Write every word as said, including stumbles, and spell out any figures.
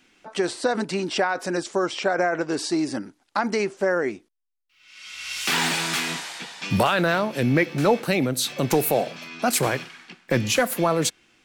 Just seventeen shots in his first shutout of the season. I'm Dave Ferry. Buy now and make no payments until fall. That's right. At Jeff Weiler's